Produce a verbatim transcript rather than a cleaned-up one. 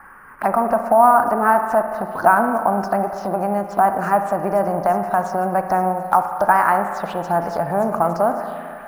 Dann kommt er vor dem Halbzeitpfiff ran und dann gibt es zu Beginn der zweiten Halbzeit wieder den Dämpfer, als Nürnberg dann auf drei eins zwischenzeitlich erhöhen konnte.